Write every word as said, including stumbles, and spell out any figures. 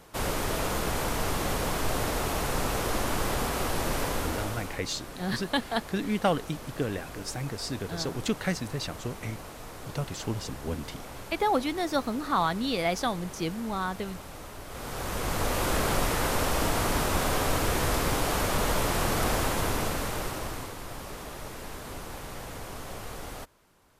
浪漫开始，可是可是遇到了一一个、两个、三个、四个的时候，嗯、我就开始在想说，哎、欸，我到底出了什么问题？哎、欸，但我觉得那时候很好啊，你也来上我们节目啊，对不对？